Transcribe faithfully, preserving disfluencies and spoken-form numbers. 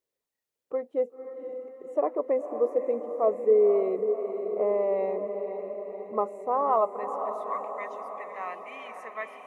Porque será que eu penso que você tem que fazer, eh, uma sala para esse pessoal que vai te hospedar ali? Você vai